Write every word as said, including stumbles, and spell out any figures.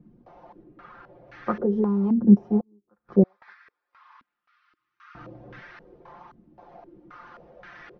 Покажи мне красивые портреты.